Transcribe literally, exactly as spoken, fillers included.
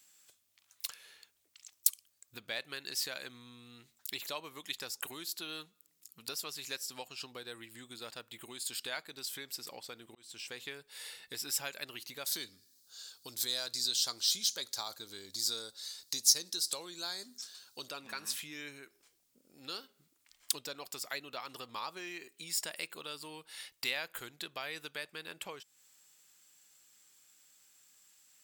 The Batman ist ja im, ich glaube wirklich das größte, das, was ich letzte Woche schon bei der Review gesagt habe, die größte Stärke des Films ist auch seine größte Schwäche. Es ist halt ein richtiger Film. Und wer diese Shang-Chi-Spektakel will, diese dezente Storyline und dann mhm. ganz viel, ne? Und dann noch das ein oder andere Marvel-Easter Egg oder so, der könnte bei The Batman enttäuscht.